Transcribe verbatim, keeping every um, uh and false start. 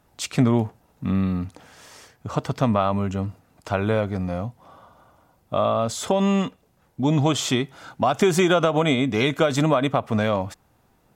치킨으로 음, 헛헛한 마음을 좀 달래야겠네요. 아, 손문호 씨, 마트에서 일하다 보니 내일까지는 많이 바쁘네요.